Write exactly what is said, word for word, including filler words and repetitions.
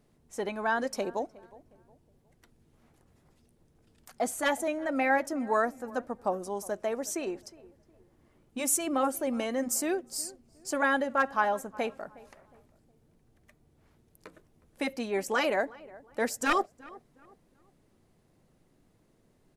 sitting around a table, assessing the merit and worth of the proposals that they received. You see mostly men in suits, surrounded by piles of paper. Fifty years later, they're still